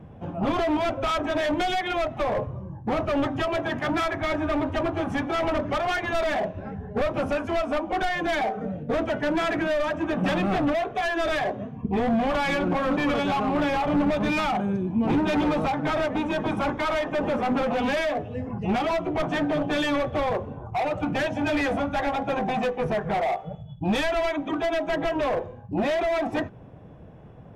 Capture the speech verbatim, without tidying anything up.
ನೂರ ಮೂವತ್ತಾರು ಜನ ಎಂ ಎಲ್ ಎಗಳು ಇವತ್ತು ಇವತ್ತು ಮುಖ್ಯಮಂತ್ರಿ ಕರ್ನಾಟಕ ರಾಜ್ಯದ ಮುಖ್ಯಮಂತ್ರಿ ಸಿದ್ದರಾಮಯ್ಯ ಪರವಾಗಿದ್ದಾರೆ. ಇವತ್ತು ಸಚಿವ ಸಂಪುಟ ಇದೆ. ಇವತ್ತು ಕರ್ನಾಟಕದ ರಾಜ್ಯದ ಜನತೆ ನೋಡ್ತಾ ಇದ್ದಾರೆ. ನೀವು ಮೂಡ ಹೇಳ್ಕೊಂಡಿದ್ದೀರಲ್ಲ, ಮೂಡ ಯಾರು ನಂಬೋದಿಲ್ಲ. ಹಿಂದೆ ನಿಮ್ಮ ಸರ್ಕಾರ ಬಿಜೆಪಿ ಸರ್ಕಾರ ಇದ್ದಂತ ಸಂದರ್ಭದಲ್ಲಿ ನಲವತ್ತು ಪರ್ಸೆಂಟ್ ಅಂತೇಳಿ ಇವತ್ತು ಅವತ್ತು ದೇಶದಲ್ಲಿ ಹೆಸರು ತಗೊಂಡಂತದ್ದು ಬಿಜೆಪಿ ಸರ್ಕಾರ. ನೇರವಾಗಿ ದುಡ್ಡನ್ನು ತಗೊಂಡು ನೇರವಾಗಿ